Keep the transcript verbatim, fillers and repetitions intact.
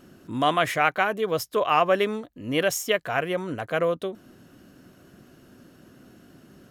मम शाकादिवस्तु आवलिं निरस्य कार्यं न करोतु।